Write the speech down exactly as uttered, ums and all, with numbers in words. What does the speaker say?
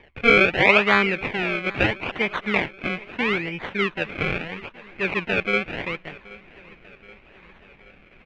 Purred all around the pool with that stretched neck and soon in sleep of hers was a bubbly figure.